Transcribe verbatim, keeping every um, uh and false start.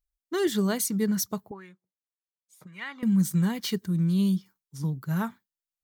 ну и жила себе на спокое. Сняли мы, значит, у ней луга,